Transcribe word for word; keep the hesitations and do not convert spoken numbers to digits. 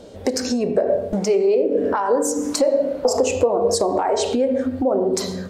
Betrieb D als T ausgesprochen, zum Beispiel Mund